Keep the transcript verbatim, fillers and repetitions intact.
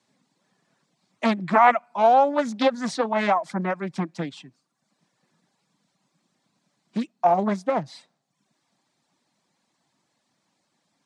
And God always gives us a way out from every temptation. He always does.